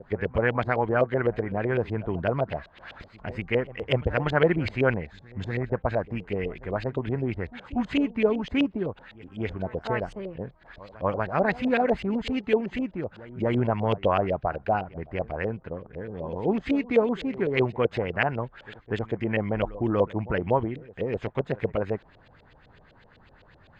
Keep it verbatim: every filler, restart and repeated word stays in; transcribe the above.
que te pones más agobiado que el veterinario de ciento uno dálmatas. Así que empezamos a ver visiones. No sé si te pasa a ti, que, que vas a ir conduciendo y dices, un sitio, un sitio, y es una cochera. ¿eh? Ahora sí, ahora sí, un sitio, un sitio, y hay una moto ahí aparcada, metida para adentro. ¿eh? Un sitio, un sitio, y hay un coche enano, de esos que tienen menos culo que un Playmobil, ¿eh? Esos coches que parece...